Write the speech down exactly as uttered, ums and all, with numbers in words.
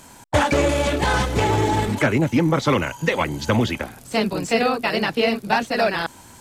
Cadena cien Barcelona. deu anys de música. cent punt zero, Cadena cien Barcelona.